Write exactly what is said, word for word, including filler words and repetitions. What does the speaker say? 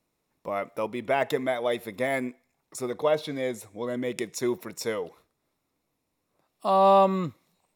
But they'll be back in MetLife again. So the question is, will they make it two for two? Um,